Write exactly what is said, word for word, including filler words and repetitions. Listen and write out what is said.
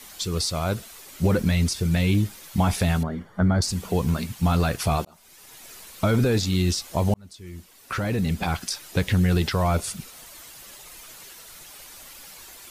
suicide, what it means for me, my family, and most importantly, my late father. Over those years, I've wanted to create an impact that can really drive